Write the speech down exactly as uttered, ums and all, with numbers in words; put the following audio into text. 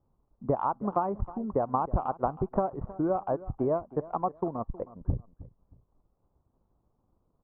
Der Artenreichtum der Mata Atlantica ist höher als der des Amazonasbeckens.